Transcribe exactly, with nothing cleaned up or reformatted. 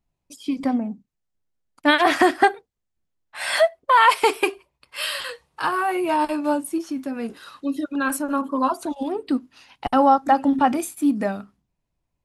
Assisti também. Ai, ai, eu vou assistir também. Um filme nacional que eu gosto muito é o Auto da Compadecida.